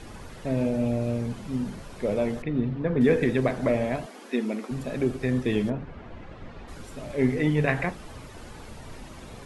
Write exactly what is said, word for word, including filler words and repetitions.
Ờ, gọi là cái gì, nếu mà giới thiệu cho bạn bè á thì mình cũng sẽ được thêm tiền á. Ừ, y như đa cấp.